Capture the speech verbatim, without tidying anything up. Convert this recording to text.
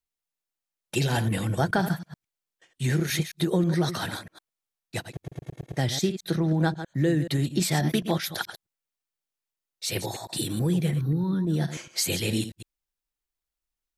Tilanne on vakava. Jyrsitty on lakana. Ja tämä sitruuna löytyi isän piposta. Se vohkii muiden muonia, se levitti